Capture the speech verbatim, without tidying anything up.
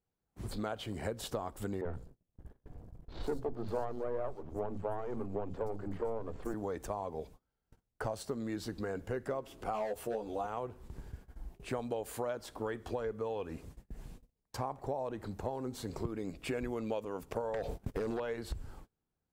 with matching headstock veneer. Simple design layout with one volume and one tone control and a three-way toggle. Custom Music Man pickups, powerful and loud. Jumbo frets, great playability. Top quality components including genuine mother of pearl inlays,